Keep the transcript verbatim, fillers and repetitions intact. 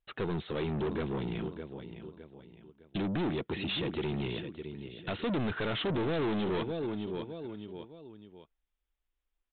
своим благовонием. Любил я посещать Иринея. Особенно хорошо бывало у него